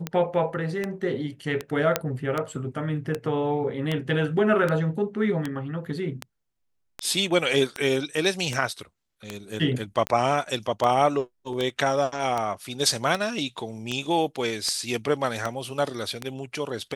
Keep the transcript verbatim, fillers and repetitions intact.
papá presente y que pueda confiar absolutamente todo en él. ¿Tenés buena relación con tu hijo? Me imagino que sí. Sí, bueno, él, él- él es mi hijastro. El, el- Sí. el papá, el papá lo, lo ve cada fin de semana y conmigo pues siempre manejamos una relación de mucho respeto.